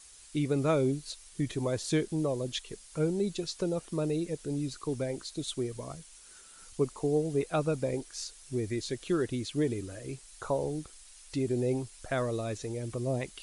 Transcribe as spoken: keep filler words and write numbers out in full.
even those who to my certain knowledge kept only just enough money at the musical banks to swear by, would call the other banks, where their securities really lay, cold, deadening, paralysing, and the like.